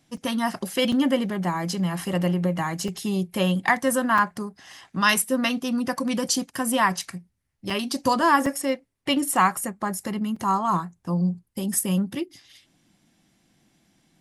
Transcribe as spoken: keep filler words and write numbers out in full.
E tem a o Feirinha da Liberdade, né, a Feira da Liberdade, que tem artesanato, mas também tem muita comida típica asiática. E aí, de toda a Ásia que você pensar, que você pode experimentar lá. Então, tem sempre.